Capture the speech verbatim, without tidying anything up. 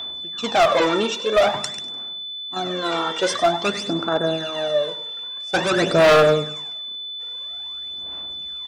Chita comuniștilor, în acest context în care se vede că